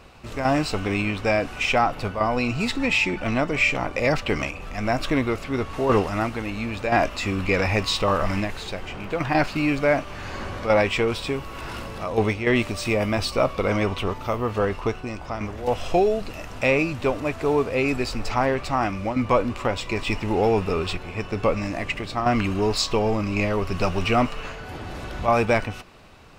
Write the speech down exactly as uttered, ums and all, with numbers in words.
Guys, I'm going to use that shot to volley, and he's going to shoot another shot after me, and that's going to go through the portal, and I'm going to use that to get a head start on the next section. You don't have to use that, but I chose to. Uh, over here you can see I messed up, but I'm able to recover very quickly and climb the wall. Hold A, don't let go of A this entire time. One button press gets you through all of those. If you hit the button an extra time, you will stall in the air with a double jump. Volley back and forth.